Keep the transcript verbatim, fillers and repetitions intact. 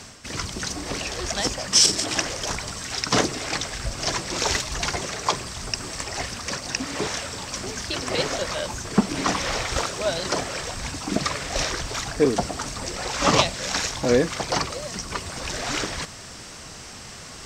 It was nice actually. Let's keep pace with this. It was. Who? Oh yeah?